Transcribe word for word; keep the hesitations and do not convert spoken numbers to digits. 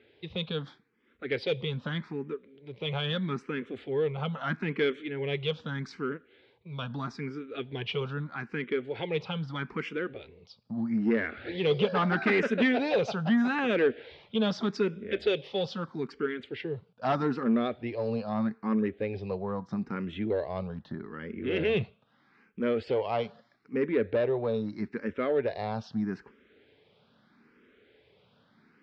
you think of, like I said, being thankful, the, the thing I am most thankful for, and how I think of, you know, when I give thanks for my blessings of my children, I think of, well, how many times do I push their buttons? Yeah. You know, getting on their case to do this or do that, or, you know, so it's a yeah. it's a full circle experience for sure. Others are not the only on, ornery things in the world. Sometimes you are ornery too, right? You mm-hmm. No, so I, maybe a better way, if if I were to ask me this